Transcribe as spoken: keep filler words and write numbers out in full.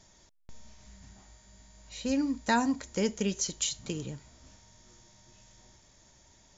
фильм танк т тридцать четыре